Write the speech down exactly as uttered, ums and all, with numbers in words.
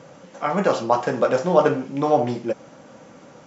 I remember there was mutton but there's no other no more meat left.